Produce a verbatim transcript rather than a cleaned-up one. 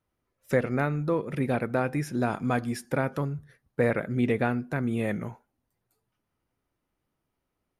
Fernando rigardadis la magistraton per mireganta mieno.